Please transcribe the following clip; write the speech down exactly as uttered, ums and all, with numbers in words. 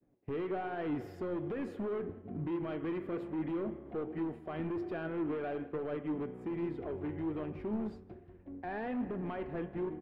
Hey guys, so this would be my very first video. Hope you find this channel where I will provide you with series of reviews on shoes and might help you